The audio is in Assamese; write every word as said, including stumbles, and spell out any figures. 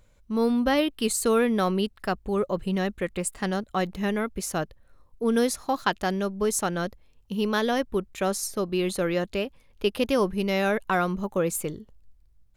মুম্বাইৰ কিশোৰ নমিত কাপুৰ অভিনয় প্ৰতিষ্ঠানত অধ্যয়নৰ পিছত ঊনৈছ শ সাতান্নব্বৈ চনত হিমালয় পুত্ৰছ ছবিৰ জৰিয়তে তেখেতে অভিনয়ৰ আৰম্ভ কৰিছিল।